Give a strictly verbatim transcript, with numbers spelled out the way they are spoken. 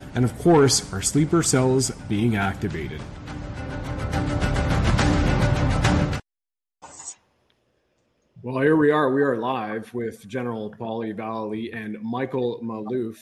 and of course our sleeper cells being activated. Well, here we are. We are live with General Paulie Vallee and Michael Maloof.